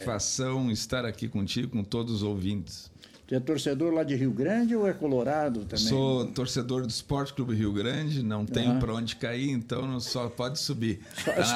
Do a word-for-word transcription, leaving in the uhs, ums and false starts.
Satisfação estar aqui contigo, com todos os ouvintes. Tu é torcedor lá de Rio Grande ou é colorado também? Sou torcedor do Esporte Clube Rio Grande, não tenho ah. para onde cair, então só pode subir. Só, tá